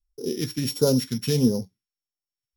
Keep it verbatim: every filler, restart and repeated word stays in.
if these trends continue.